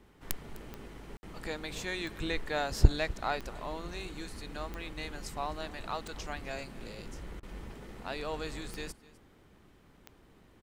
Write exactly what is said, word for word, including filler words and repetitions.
Okay, make sure you click uh, select item only, use the memory name as file name and auto triangulate. I always use this.